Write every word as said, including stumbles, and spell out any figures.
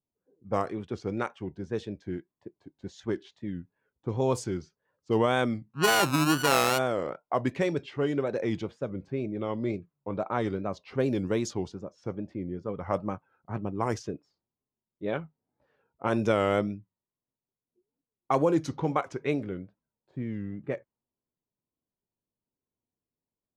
that it was just a natural decision to to, to, to switch to to horses. So um yeah, we was, uh, I became a trainer at the age of seventeen. You know what I mean? On the island, I was training racehorses at seventeen years old. I had my I had my license. Yeah, and um, I wanted to come back to England to get